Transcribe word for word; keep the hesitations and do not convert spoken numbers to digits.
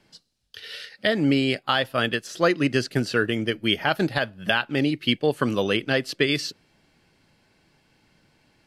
And me, I find it slightly disconcerting that we haven't had that many people from the late night space